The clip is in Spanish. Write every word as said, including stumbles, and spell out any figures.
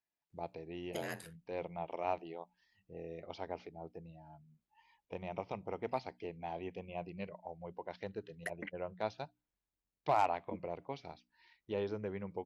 baterías, claro. linternas, radio, eh, o sea que al final tenían, tenían razón. Pero ¿qué pasa? Que nadie tenía dinero, o muy poca gente tenía dinero en casa para comprar cosas. Y ahí es donde viene un poco